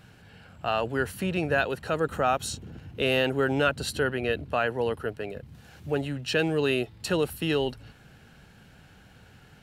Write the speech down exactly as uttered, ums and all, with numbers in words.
Uh, we're feeding that with cover crops, and we're not disturbing it by roller crimping it. When you generally till a field